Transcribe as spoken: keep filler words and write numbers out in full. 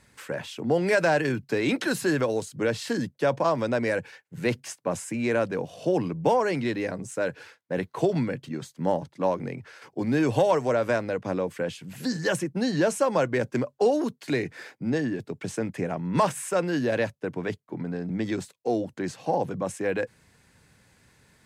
fresh. Och många där ute, inklusive oss, börjar kika på att använda mer växtbaserade och hållbara ingredienser när det kommer till just matlagning. Och nu har våra vänner på HelloFresh via sitt nya samarbete med Oatly nöjet att presentera massa nya rätter på veckomenyn med just Oatlys havrebaserade